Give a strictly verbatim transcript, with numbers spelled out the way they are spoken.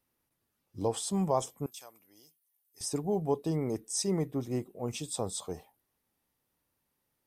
Лувсан Балдан чамд би эсэргүү будын эцсийн мэдүүлгийг уншиж сонсгоё.